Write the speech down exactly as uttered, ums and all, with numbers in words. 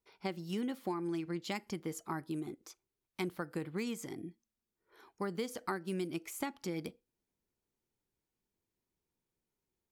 have uniformly rejected this argument, and for good reason. Were this argument accepted,